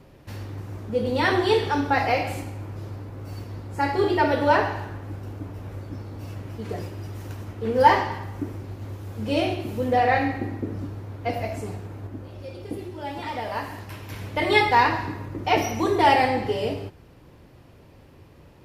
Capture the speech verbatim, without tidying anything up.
Jadinya min empat x satu ditambah dua tiga. Inilah G bundaran f(x)-nya. Jadi kesimpulannya adalah ternyata f bundaran G